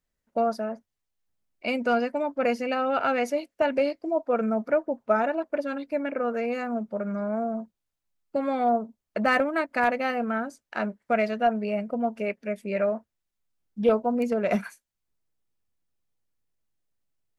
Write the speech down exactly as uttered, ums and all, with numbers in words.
cosas. Entonces, como por ese lado, a veces tal vez es como por no preocupar a las personas que me rodean o por no, como dar una carga de más, a- por eso también como que prefiero yo con mi soledad.